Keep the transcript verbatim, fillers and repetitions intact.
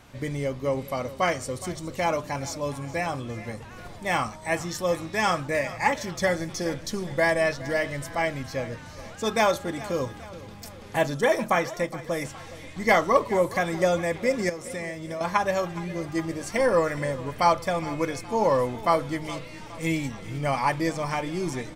Benny will go without a fight. So Tsuchimikado kind of slows him down a little bit. Now, as he slows him down, that actually turns into two badass dragons fighting each other. So that was pretty cool. As the dragon fight's taking place, you got Rokuro kind of yelling at Benio saying, you know, how the hell are you going to give me this hair ornament without telling me what it's for or without giving me any, you know, ideas on how to use it?